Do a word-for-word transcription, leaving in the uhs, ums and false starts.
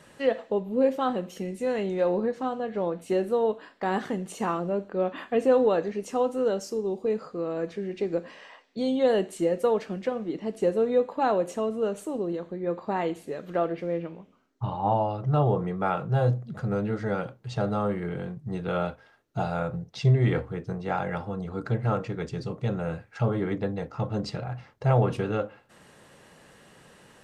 是我不会放很平静的音乐，我会放那种节奏感很强的歌，而且我就是敲字的速度会和就是这个音乐的节奏成正比，它节奏越快，我敲字的速度也会越快一些，不知道这是为什么。哦，那我明白了，那可能就是相当于你的呃心率也会增加，然后你会跟上这个节奏，变得稍微有一点点亢奋起来。但是我觉得